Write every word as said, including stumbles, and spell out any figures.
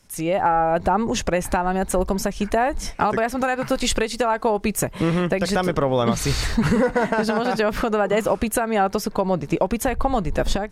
a tam už prestávam ja celkom sa chytať. Alebo tak... ja som to rád totiž prečítala ako opice. Mm-hmm, tak tam to... je problém asi. Takže môžete obchodovať aj s opicami, ale to sú komodity. Opica je komodita však.